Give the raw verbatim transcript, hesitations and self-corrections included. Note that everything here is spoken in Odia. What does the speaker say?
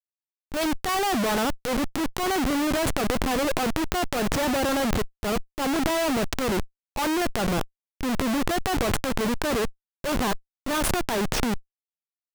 ନେନ୍ତାଳ ବଣ ଏହି ତ୍ରିକୋଣଭୂମିର ସବୁଠାରୁ ଅଧିକ ପର୍ଯ୍ୟାବରଣଯୁକ୍ତ ସମୁଦାୟ ମଧ୍ୟରୁ ଅନ୍ୟତମ, କିନ୍ତୁ ବିଗତ ବର୍ଷଗୁଡ଼ିକରେ ଏହା ହ୍ରାସ ପାଇଛି।